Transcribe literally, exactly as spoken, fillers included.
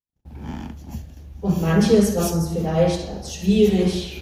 Und manches, was uns vielleicht als schwierig